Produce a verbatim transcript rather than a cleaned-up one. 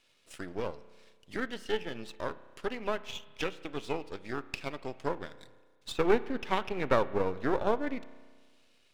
free will. Your decisions are pretty much just the result of your chemical programming. So if you're talking about will, you're already